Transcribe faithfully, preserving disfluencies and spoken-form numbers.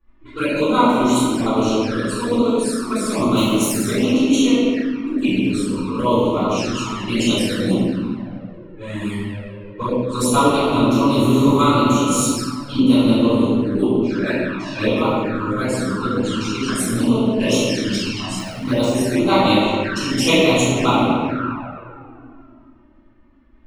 którego na to już spotkały, że to jest personalna inwestycja. Rzeczywiście nie jest rok, dwa, trzy, pięć lat temu, bo zostały tak nauczone, wychowane przez internetowy klub, lepa, profesor, to ciężkie czasy, no to też ciężkie czasy. Teraz jest pytanie, czy czekać w parku?